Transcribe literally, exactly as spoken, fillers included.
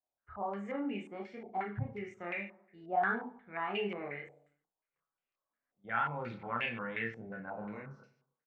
composer, musician, and producer Jan Reinders. Jan was born and raised in the Netherlands